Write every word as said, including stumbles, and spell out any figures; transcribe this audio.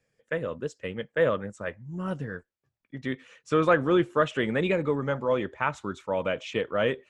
failed. This payment failed. And it's like, mother, dude. So it was like really frustrating. And then you got to go remember all your passwords for all that shit, right?